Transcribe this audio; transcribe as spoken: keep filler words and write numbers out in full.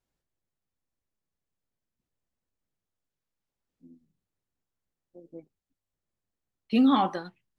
嗯对对，挺好的。